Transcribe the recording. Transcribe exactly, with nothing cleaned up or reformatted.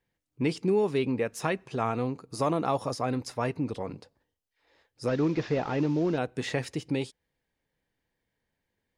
Nicht nur wegen der Zeitplanung, sondern auch aus einem zweiten Grund. Seit ungefähr einem Monat beschäftigt mich